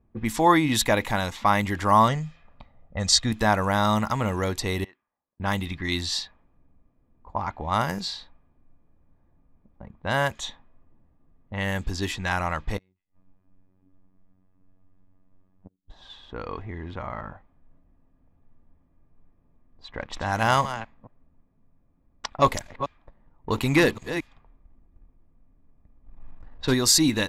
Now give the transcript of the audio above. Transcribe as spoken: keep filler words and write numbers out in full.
But before, you just got to kind of find your drawing and scoot that around. I'm going to rotate it ninety degrees clockwise, like that, and position that on our page. So here's our, stretch that out. Okay, looking good. So you'll see that